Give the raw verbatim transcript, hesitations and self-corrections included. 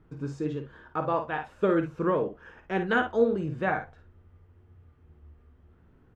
decision about that third throw. And not only that,